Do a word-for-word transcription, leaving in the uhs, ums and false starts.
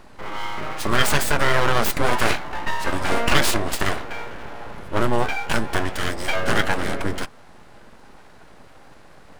その優しさで俺は救われたい。それで決心をしたよ。俺もあんたみたいに誰かの役に立つ。